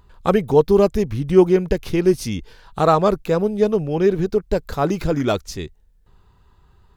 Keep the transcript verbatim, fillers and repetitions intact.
আমি গতরাতে ভিডিও গেমটা খেলেছি আর আমার কেমন যেন মনের ভেতরটা খালি খালি লাগছে।